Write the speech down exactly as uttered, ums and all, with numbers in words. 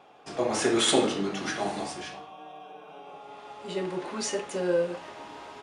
C'est pas moi, c'est le son qui me touche dans, dans ces chants. J'aime beaucoup cette... Euh...